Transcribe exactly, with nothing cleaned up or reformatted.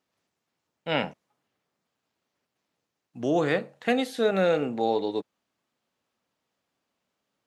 응. 뭐 해? 테니스는 뭐 너도